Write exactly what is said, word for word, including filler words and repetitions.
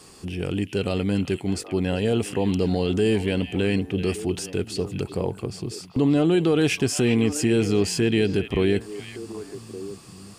Literalmente, cum spunea el, from the Moldavian plain to the footsteps of the Caucasus. Dumnealui dorește să inițieze o serie de proiecte